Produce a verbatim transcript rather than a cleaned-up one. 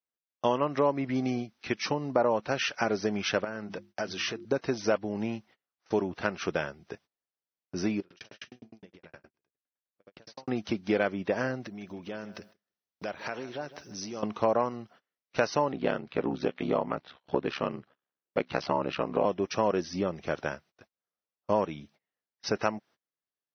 آنان را می‌بینی که چون بر آتش عرضه می‌شوند از شدت زبونی فروتن شدند، زیر چشمی نگرند و کسانی که گرویده‌اند می‌گویند در حقیقت زیانکاران کسانی اند که روز قیامت خودشان و کسانشان را دچار زیان کردند. آری ستم